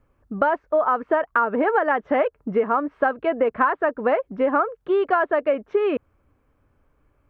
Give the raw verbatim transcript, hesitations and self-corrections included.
बस ओ अवसर आबहे वाला छैक जे हम सबके देखा सकबै जे हम की कऽ सकैत छी।